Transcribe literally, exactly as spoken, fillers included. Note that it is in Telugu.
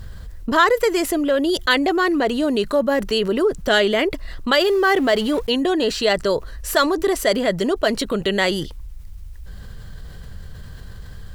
భారతదేశంలోని అండమాన్ మరియు నికోబార్ దీవులు థాయిలాండ్, మయన్మార్ మరియు ఇండోనేషియాతో సముద్ర సరిహద్దును పంచుకుంటున్నాయి.